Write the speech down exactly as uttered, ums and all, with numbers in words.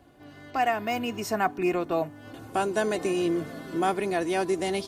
παραμένει δυσαναπλήρωτο. Πάντα με τη μαύρη καρδιά ότι δεν έχει